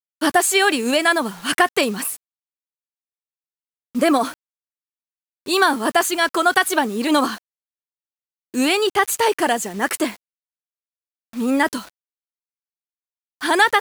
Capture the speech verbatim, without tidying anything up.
私より上なのは分かっています。でも、今私がこの立場にいるのは、上に立ちたいからじゃなくて、みんなと、あなた